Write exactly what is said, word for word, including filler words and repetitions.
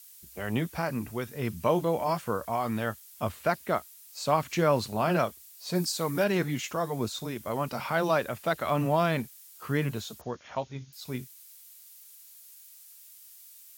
their new patent with a BOGO offer on their Effeka soft gels lineup. Since so many of you struggle with sleep, I want to highlight Effeka Unwind, created to support healthy sleep.